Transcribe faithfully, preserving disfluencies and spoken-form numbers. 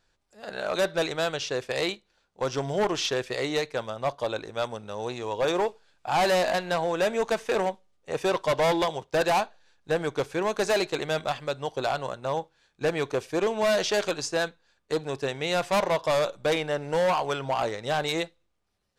يعني وجدنا الإمام الشافعي وجمهور الشافعية كما نقل الإمام النووي وغيره على أنه لم يكفرهم، فرقة ضالة مبتدعة لم يكفرهم، وكذلك الإمام أحمد نقل عنه أنه لم يكفرهم. وشيخ الإسلام ابن تيمية فرق بين النوع والمعين. يعني إيه؟